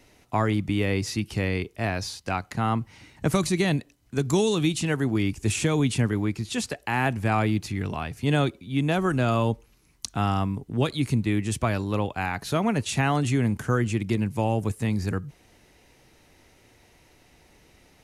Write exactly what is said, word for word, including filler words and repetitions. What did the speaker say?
R E B A C K S dot com. And folks, again, the goal of each and every week, the show each and every week, is just to add value to your life. You know, you never know um, what you can do just by a little act. So I want to challenge you and encourage you to get involved with things that are